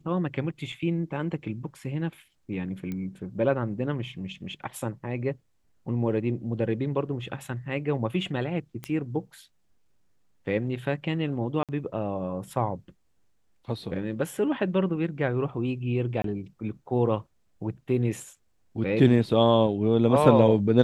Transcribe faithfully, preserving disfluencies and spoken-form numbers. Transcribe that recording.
طبعا ما كملتش فيه، ان انت عندك البوكس هنا في يعني في ال- في البلد عندنا مش مش مش احسن حاجه، والمدربين مدربين برضو مش احسن حاجه، ومفيش ملاعب كتير بوكس، فاهمني؟ فكان الموضوع بيبقى صعب، حصل. فاهمني؟ بس الواحد برضو بيرجع يروح ويجي يرجع لل- للكوره والتنس، فاهمني؟ والتنس اه، ولا مثلا لو اه. بنلعب